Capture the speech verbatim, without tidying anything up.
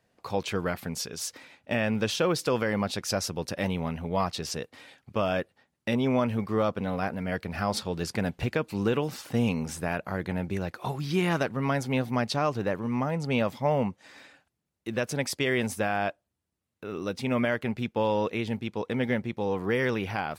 culture references. And the show is still very much accessible to anyone who watches it. But anyone who grew up in a Latin American household is going to pick up little things that are going to be like, oh, yeah, that reminds me of my childhood. That reminds me of home. That's an Experience that Latino American people, Asian people, immigrant people rarely have.